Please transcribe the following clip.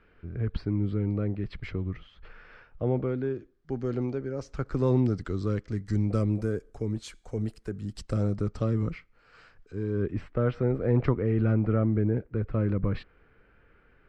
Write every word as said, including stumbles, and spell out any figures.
hepsinin üzerinden geçmiş oluruz. Ama böyle bu bölümde biraz takılalım dedik. Özellikle gündemde komik, komik de bir iki tane detay var. Ee, isterseniz en çok eğlendiren beni detayla başlayalım.